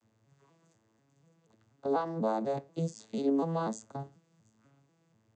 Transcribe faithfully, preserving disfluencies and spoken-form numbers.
ламбада из фильма маска